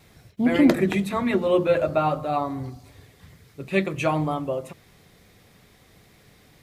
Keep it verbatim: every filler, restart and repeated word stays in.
Mary, could you tell me a little bit about um, the pick of John Lembo?